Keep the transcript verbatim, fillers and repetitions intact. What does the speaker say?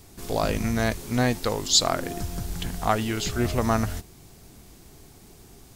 apply na NATO side. I use Rifleman